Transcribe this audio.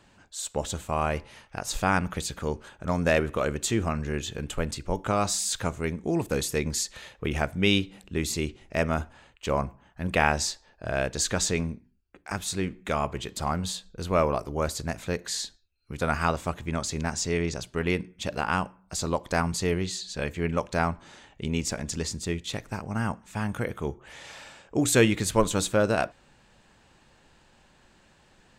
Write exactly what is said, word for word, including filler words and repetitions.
Spotify, that's Fan Critical, and on there we've got over two hundred twenty podcasts covering all of those things, where you have me, Lucy, Emma, John and Gaz uh, discussing absolute garbage at times as well, like the worst of Netflix. We don't know how the fuck have you not seen that series. That's brilliant. Check that out. That's a lockdown series, so if you're in lockdown and you need something to listen to, check that one out. Fan Critical. Also, you can sponsor us further at